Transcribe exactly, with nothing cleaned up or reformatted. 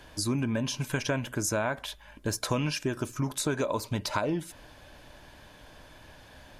gesunde Menschenverstand gesagt, dass tonnenschwere Flugzeuge aus Metall